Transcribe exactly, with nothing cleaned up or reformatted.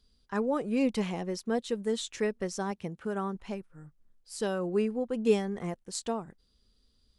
I want you to have as much of this trip as I can put on paper, so we will begin at the start.